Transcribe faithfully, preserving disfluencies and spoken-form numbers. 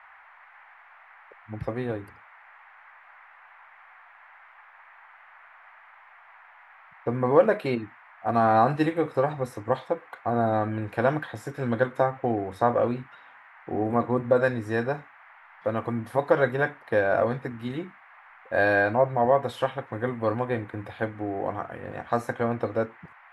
مو طبيعي. طب ما بقول لك ايه، انا عندي ليك اقتراح بس براحتك. انا من كلامك حسيت المجال بتاعكو صعب قوي ومجهود بدني زياده، فانا كنت بفكر اجيلك آه، او انت تجيلي، آه، نقعد مع بعض اشرح لك مجال البرمجه، يمكن تحبه. وانا يعني حاسك لو انت بدأت